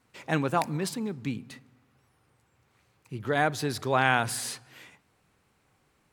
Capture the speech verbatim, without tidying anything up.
And without missing a beat, he grabs his glass